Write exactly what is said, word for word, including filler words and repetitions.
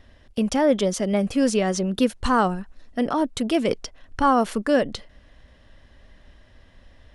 Intelligence and enthusiasm give power, and ought to give it power for good.